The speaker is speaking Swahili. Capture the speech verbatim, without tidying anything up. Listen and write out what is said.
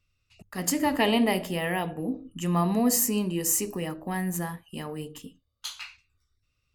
Katika kalenda ya Kiarabu, Jumamosi ndiyo siku ya kwanza ya wiki.